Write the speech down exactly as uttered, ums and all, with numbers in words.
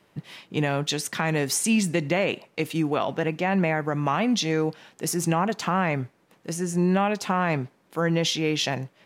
you know, just kind of seize the day, if you will. But again, may I remind you, this is not a time. This is not a time for initiation.